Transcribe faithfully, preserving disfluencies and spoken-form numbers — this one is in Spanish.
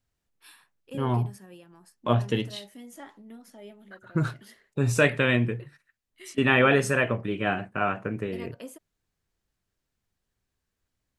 Era el que no No, sabíamos. En nuestra ostrich. defensa no sabíamos la traducción. Exactamente. Sí, no, igual esa era complicada, estaba Era, bastante... esa